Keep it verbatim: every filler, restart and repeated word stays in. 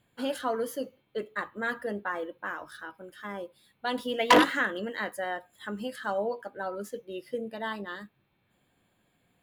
ให้เขารู้สึกอึดอัดมากเกินไปหรือเปล่าคะคนไข้บางทีระยะห่างนี้มันอาจจะทำให้เขากับเรารู้สึกดีขึ้นก็ได้นะ